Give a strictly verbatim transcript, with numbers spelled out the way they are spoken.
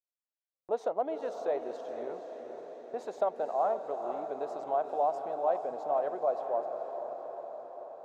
Listen, let me just say this to you. This is something I believe, and this is my philosophy in life, and it's not everybody's philosophy.